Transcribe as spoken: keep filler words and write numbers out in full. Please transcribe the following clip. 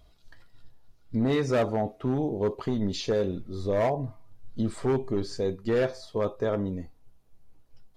Mais avant tout, reprit Michel Zorn, il faut que cette guerre soit terminée.